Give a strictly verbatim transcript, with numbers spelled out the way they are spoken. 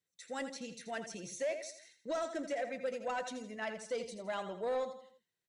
twenty twenty-six. Welcome to everybody watching in the United States and around the world.